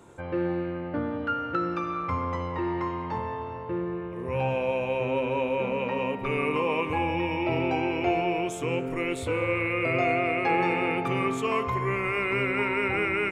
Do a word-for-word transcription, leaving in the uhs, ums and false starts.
Sopra se